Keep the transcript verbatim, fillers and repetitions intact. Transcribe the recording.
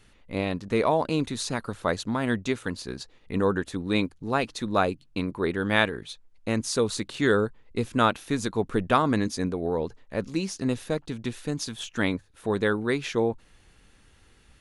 and they all aim to sacrifice minor differences in order to link like to like in greater matters, and so secure, if not physical predominance in the world, at least an effective defensive strength for their racial